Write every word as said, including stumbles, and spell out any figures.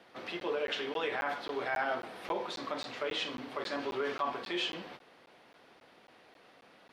people that actually really have to have focus and concentration, for example, during competition,